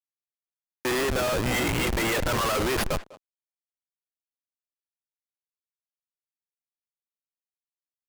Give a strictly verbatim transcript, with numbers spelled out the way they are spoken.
Sí, no, y, y belleza no la has visto.